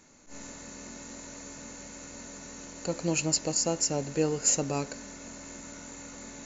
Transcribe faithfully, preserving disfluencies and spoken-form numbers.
как нужно спасаться от белых собак